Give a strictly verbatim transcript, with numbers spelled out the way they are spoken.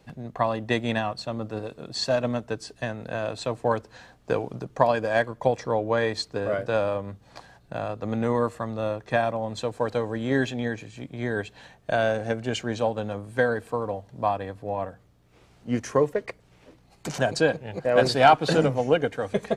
and probably digging out some of the sediment that's and uh, so forth, the, the probably the agricultural waste, the, right. the um, Uh, the manure from the cattle and so forth over years and years and years uh, have just resulted in a very fertile body of water. Eutrophic? That's it. That That's was... the opposite of oligotrophic.